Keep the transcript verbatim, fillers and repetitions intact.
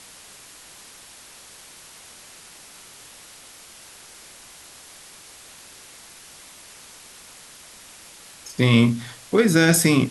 Sim, pois é, assim,